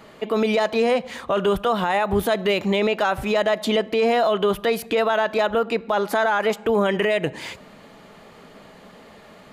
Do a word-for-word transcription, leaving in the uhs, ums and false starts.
को मिल जाती है। और दोस्तों हायाबुसा देखने में काफ़ी ज़्यादा अच्छी लगती है। और दोस्तों इसके बाद आती है आप लोग की Pulsar R S two hundred.